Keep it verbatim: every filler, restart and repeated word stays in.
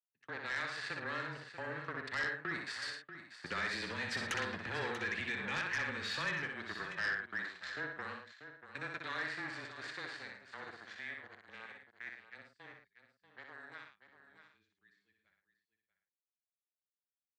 Diocesan runs home for retired priests. The Diocese of Lansing told the Pope that he did not have an assignment with the retired priest program, and that the diocese is discussing how to proceed with the canonic case against him, whether or not